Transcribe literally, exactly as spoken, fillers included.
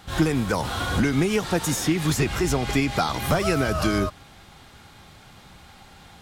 Pleine dents, le meilleur pâtissier vous est présenté par Vaiana deux.